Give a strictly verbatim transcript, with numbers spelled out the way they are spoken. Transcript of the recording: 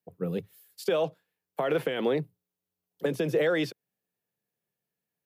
really. Still, part of the family. And since Aries